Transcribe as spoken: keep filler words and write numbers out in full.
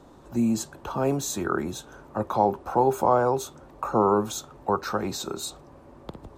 These time series are called profiles, curves, or traces.